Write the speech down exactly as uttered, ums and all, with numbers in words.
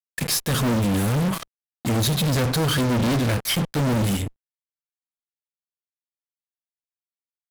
externes aux mineurs et aux utilisateurs réguliers de la crypto-monnaie.